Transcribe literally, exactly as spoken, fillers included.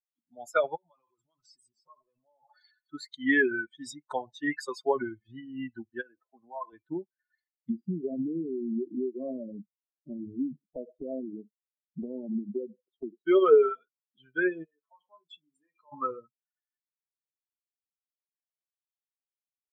mon cerveau, malheureusement, ne saisit pas vraiment tout ce qui est euh, physique quantique, que ce soit le vide ou bien les trous noirs et tout. Et si jamais il euh, y aura un, un vide spatial dans le web structure, euh, je vais franchement l'utiliser comme... Euh,